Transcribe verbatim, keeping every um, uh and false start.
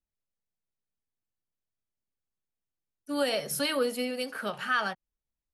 对，所以我就觉得有点可怕了。